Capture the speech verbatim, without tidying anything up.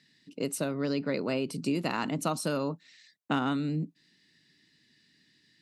it's a really great way to do that. It's also, um,